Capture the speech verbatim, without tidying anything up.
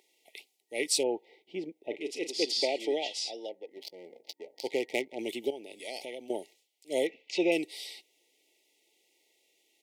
right? So he's like, it's it's, it's bad huge. for us. I love that you're saying that. Yeah. Okay, can I, I'm going to keep going then. Yeah. I got more. All right. So then